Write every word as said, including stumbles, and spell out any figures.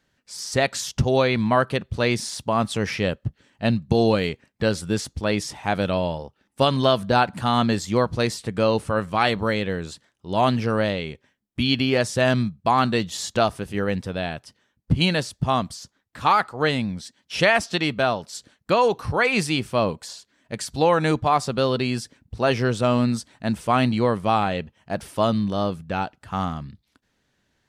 sex toy marketplace sponsorship. And boy, does this place have it all. fun love dot com is your place to go for vibrators, lingerie, B D S M bondage stuff if you're into that, penis pumps, cock rings, chastity belts. Go crazy, folks. Explore new possibilities, pleasure zones, and find your vibe at fun love dot com.